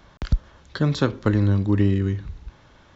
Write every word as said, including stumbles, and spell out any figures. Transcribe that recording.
концерт полины агуреевой